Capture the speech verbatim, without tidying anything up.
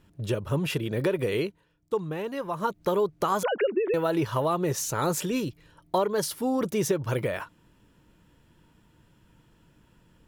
जब हम श्रीनगर गए तो मैंने वहाँ तरोताज़ा करने वाली हवा में साँस ली और मैं स्फूर्ति से भर गया।